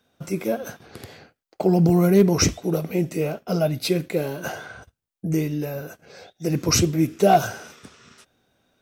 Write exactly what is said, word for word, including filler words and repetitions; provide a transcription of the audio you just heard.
Collaboreremo sicuramente alla ricerca del, delle possibilità